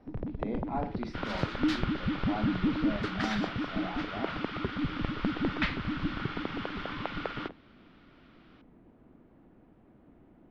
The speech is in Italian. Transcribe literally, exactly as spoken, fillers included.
e altri storici, quali José Nana Sarabia,